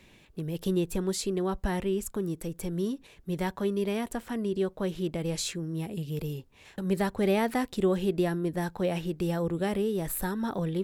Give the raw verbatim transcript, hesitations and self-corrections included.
Nimekinyitie muciĩ-inĩ wa Paris kunyita itemi mithako-inĩ ĩrĩa yatabanirio kwa ihinda rĩa ciumia igĩrĩ. Mithako ĩrĩa yathakirwo hĩndĩ ya mithako ya hĩndĩ ya ũrugarĩ ya Summer Olympics